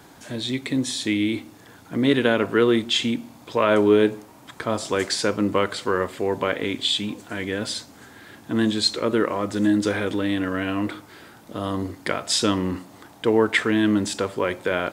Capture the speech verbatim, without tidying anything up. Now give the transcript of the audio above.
As you can see, I made it out of really cheap plywood. It cost like seven bucks for a four by eight sheet, I guess. And then just other odds and ends I had laying around. Um, got some door trim and stuff like that.